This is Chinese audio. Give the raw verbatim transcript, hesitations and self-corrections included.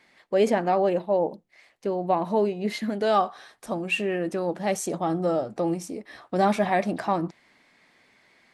我一想到我以后就往后余生都要从事就我不太喜欢的东西，我当时还是挺抗拒。